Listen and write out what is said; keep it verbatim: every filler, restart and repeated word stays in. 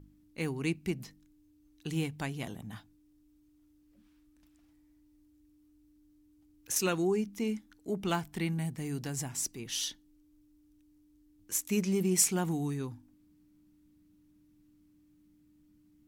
Euripid, Lijepa Jelena. Slavujti u platri ne daju da zaspiš. Stidljivi slavuju.